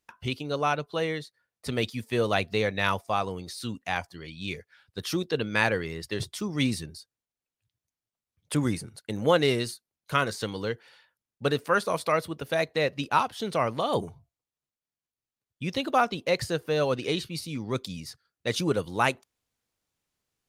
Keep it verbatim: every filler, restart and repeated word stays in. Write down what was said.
picking a lot of players to make you feel like they are now following suit after a year. The truth of the matter is there's two reasons. Two reasons. And one is kind of similar, but it first off starts with the fact that the options are low. You think about the X F L or the H B C U rookies that you would have liked